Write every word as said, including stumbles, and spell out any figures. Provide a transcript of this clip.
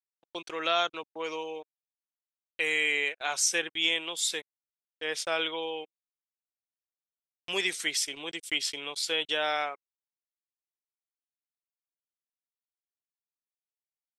controlar, no puedo eh, hacer bien, no sé. Es algo muy difícil, muy difícil. No sé ya